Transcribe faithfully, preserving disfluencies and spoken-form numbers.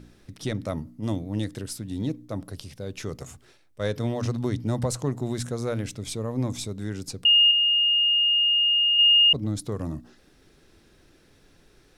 Кем там, ну, у некоторых судей нет там каких-то отчетов, поэтому может быть. Но поскольку вы сказали, что все равно все движется в одну сторону,